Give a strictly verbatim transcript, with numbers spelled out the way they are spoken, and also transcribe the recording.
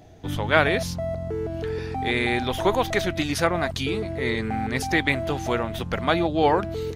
los hogares. Eh, los juegos que se utilizaron aquí en este evento fueron Super Mario World,